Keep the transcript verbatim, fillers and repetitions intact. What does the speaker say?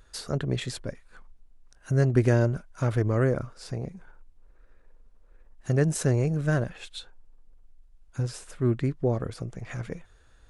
Unto me she spake, and then began Ave Maria singing, and in singing vanished, as through deep water something heavy.